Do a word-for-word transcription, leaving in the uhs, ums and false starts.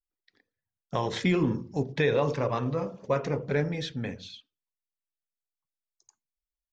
El film obté d'altra banda quatre premis més.